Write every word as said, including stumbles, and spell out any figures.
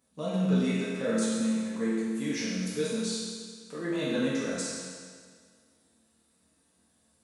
London believed that Paris was making a great confusion in its business, but remained uninterested.